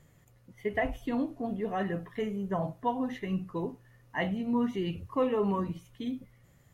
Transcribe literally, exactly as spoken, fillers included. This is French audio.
Cette action conduira le président Porochenko à limoger Kolomoïski